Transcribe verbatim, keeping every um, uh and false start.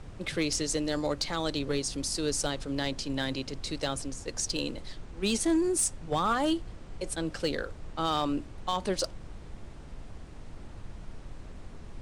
increases in their mortality rates from suicide from nineteen ninety to two thousand sixteen. Reasons why? It's unclear. Um, authors